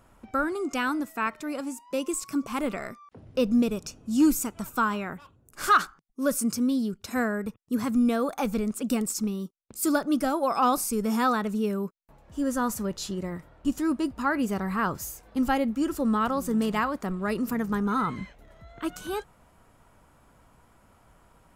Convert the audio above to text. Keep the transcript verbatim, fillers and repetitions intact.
burning down the factory of his biggest competitor. Admit it, you set the fire. Ha! Listen to me, you turd. You have no evidence against me. So let me go or I'll sue the hell out of you. He was also a cheater. He threw big parties at our house, invited beautiful models and made out with them right in front of my mom. I can't